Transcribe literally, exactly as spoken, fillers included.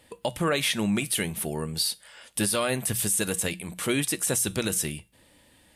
operational metering forums designed to facilitate improved accessibility